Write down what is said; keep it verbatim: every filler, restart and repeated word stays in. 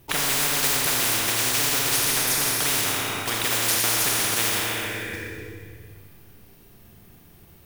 Cambiamento lentamente, rivedendo la destinazione prima, poiché la distanza è più breve.